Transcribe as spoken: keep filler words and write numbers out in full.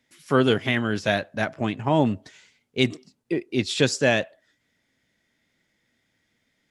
further hammers that that point home. It, it it's just that